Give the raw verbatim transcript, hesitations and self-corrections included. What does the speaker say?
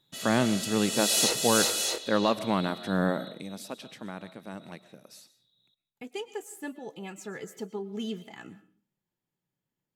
friends really best support their loved one after, you know, such a traumatic event like this? I think the simple answer is to believe them.